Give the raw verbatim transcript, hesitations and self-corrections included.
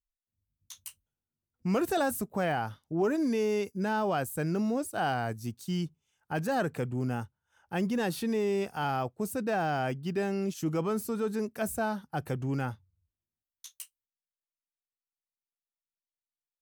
Murtala Square wuri ne na wasannin motsa jiki a jihar Kaduna. An gina shi ne a kusa da gidan shugaban sojojin ƙasa a Kaduna.